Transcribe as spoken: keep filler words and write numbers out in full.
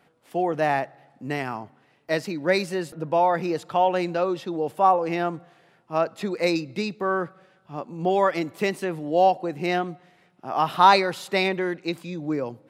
for that now. As he raises the bar, he is calling those who will follow him uh, to a deeper, uh, more intensive walk with him, uh, a higher standard, if you will.